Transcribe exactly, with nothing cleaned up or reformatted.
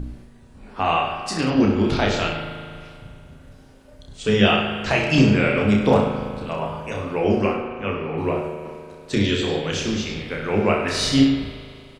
啊，这个人稳如泰山，所以啊，太硬了容易断，知道吧？要柔软，要柔软，这个就是我们修行一个柔软的心。